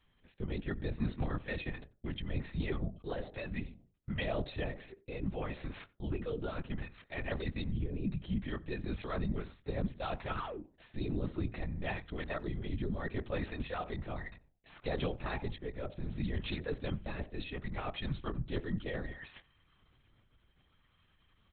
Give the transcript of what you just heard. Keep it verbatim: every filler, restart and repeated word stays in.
to make your business more efficient, which makes you less busy. Mail checks, invoices, legal documents, and everything you need to keep your business running with Stamps dot com. Seamlessly connect with every major marketplace and shopping cart. Schedule package pickups and see your cheapest and fastest shipping options from different carriers.